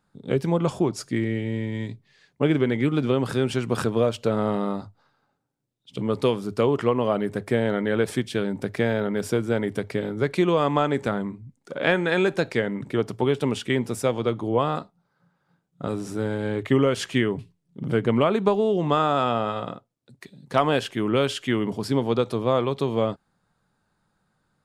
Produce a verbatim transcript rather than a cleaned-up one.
הייתי מאוד לחוץ, כי, בוא נגיד, בנגיעות לדברים אחרים שיש בחברה, שאתה, שאתה אומר, טוב, זה טעות, לא נורא, אני אתקן, אני אעלה פיצ'ר, אני אתקן, אני אעשה את זה, אני אתקן. זה כאילו המאני טיים. אין, אין לתקן. כאילו, אתה פוגש את המשקיעים, תעשה עבודה גרועה, אז uh, כאילו לא ישקיעו. וגם לא היה לי ברור מה, כמה ישקיעו, לא ישקיעו, אם אנחנו עושים עבודה טובה, לא טובה.